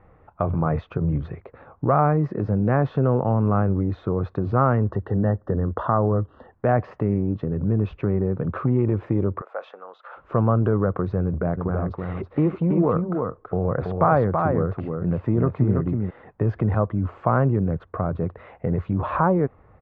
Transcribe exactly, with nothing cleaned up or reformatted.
of Maestro Music. Rise is a national online resource designed to connect and empower backstage and administrative and creative theater professionals from underrepresented backgrounds. If you, if work, you work or aspire, or aspire to, work to work in the theater, in the theater community, community, this can help you find your next project. And if you hire